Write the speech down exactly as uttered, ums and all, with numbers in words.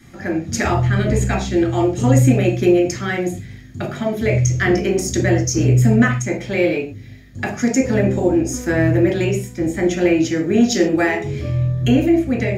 Welcome to our panel discussion on policy making in times of conflict and instability. It's a matter clearly of critical importance for the Middle East and Central Asia region, where even if we don't